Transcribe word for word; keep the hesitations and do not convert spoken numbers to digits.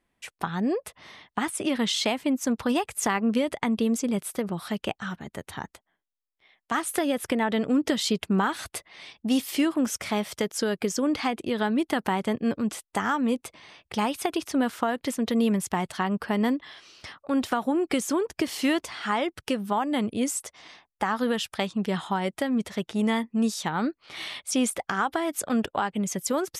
Spannend, was ihre Chefin zum Projekt sagen wird, an dem sie letzte Woche gearbeitet hat. Was da jetzt genau den Unterschied macht, wie Führungskräfte zur Gesundheit ihrer Mitarbeitenden und damit gleichzeitig zum Erfolg des Unternehmens beitragen können und warum gesund geführt halb gewonnen ist, darüber sprechen wir heute mit Regina Nicher. Sie ist Arbeits- und Organisationspsychologin